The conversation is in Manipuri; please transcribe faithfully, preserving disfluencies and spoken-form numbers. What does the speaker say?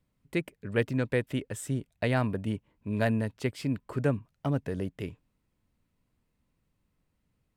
ꯇꯤꯛ ꯔꯦꯇꯤꯅꯣꯄꯦꯊꯤ ꯑꯁꯤ ꯑꯌꯥꯝꯕꯗꯤ ꯉꯟꯅ ꯆꯦꯛꯁꯤꯟ ꯈꯨꯗꯝ ꯑꯃꯠꯇ ꯂꯩꯇꯦ꯫